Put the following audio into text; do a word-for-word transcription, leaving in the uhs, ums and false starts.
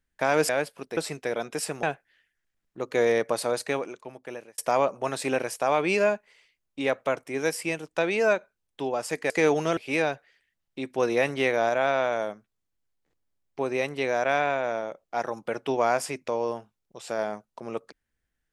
Cada vez, cada vez protegía a los integrantes se movían. Lo que pasaba es que como que le restaba, bueno, sí le restaba vida y a partir de cierta vida, tu base que que uno elegía y podían llegar a, podían llegar a, a romper tu base y todo. O sea, como lo que